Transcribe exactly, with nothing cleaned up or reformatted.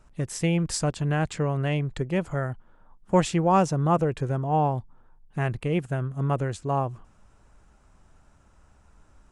It seemed such a natural name to give her, for she was a mother to them all, and gave them a mother's love.